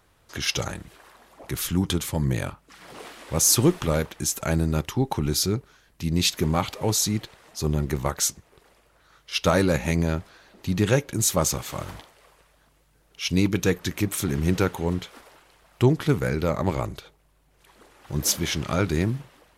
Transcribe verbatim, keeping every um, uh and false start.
Gestein, geflutet vom Meer. Was zurückbleibt, ist eine Naturkulisse, die nicht gemacht aussieht, sondern gewachsen. Steile Hänge, die direkt ins Wasser fallen. Schneebedeckte Gipfel im Hintergrund, dunkle Wälder am Rand. Und zwischen all dem